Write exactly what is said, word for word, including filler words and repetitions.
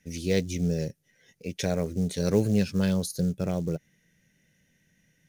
wiedźmy i czarownice również mają z tym problem.